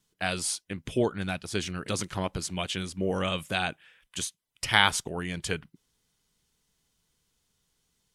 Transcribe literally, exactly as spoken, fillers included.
as important in that decision, or it doesn't come up as much and is more of that just task oriented.